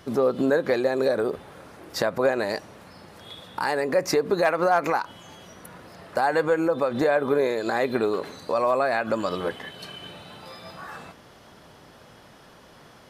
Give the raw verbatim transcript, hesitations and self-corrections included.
అవుతుందని కళ్యాణ్ గారు చెప్పగానే ఆయన ఇంకా చెప్పి గడప దాట్లా తాడేపల్లిలో పబ్జీ ఆడుకుని నాయకుడు వలవల ఆడడం మొదలుపెట్టాడు.